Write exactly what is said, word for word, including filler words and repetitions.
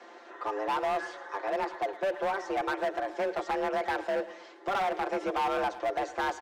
condenados a cadenas perpetuas y a más de trescientos años de cárcel por haber participado en las protestas